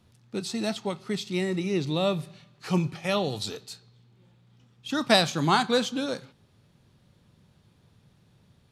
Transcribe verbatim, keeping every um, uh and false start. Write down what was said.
But see, that's what Christianity is. Love compels it. Sure, Pastor Mike, let's do it.